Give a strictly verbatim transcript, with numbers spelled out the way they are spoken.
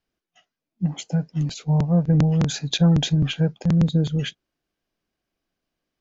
"Ostatnie słowa wymówił syczącym szeptem i ze złością."